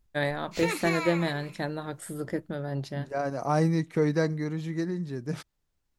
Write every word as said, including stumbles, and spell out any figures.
Ya beş sene deme yani, kendine haksızlık etme bence. Yani aynı köyden görücü gelince de.